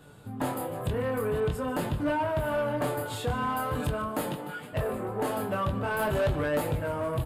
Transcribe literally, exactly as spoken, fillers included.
There is a light shines on everyone, no matter rain on.